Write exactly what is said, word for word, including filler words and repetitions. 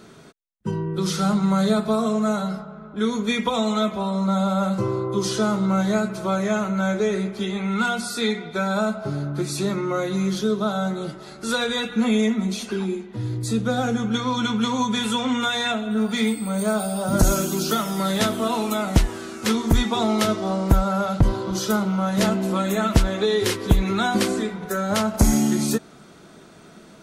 Душа моя полна, любви полна-полна, душа моя твоя навеки навсегда. Ты все мои желания, заветные мечты. Тебя люблю, люблю, безумная любимая. Душа моя полна, любви полна-полна, душа моя твоя навеки навсегда. Ты все